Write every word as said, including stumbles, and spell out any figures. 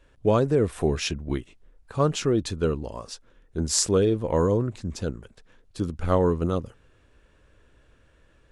Why therefore should we, contrary to their laws, enslave our own contentment to the power of another?